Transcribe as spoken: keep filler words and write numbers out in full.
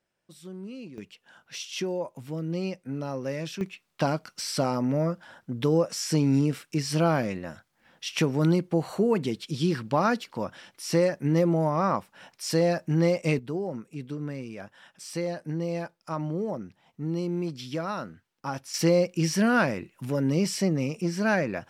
розуміють, що вони належать так само до синів Ізраїля, що вони походять, їх батько – це не Моав, це не Едом, Ідумея, це не Амон, не Мід'ян, а це Ізраїль, вони сини Ізраїля.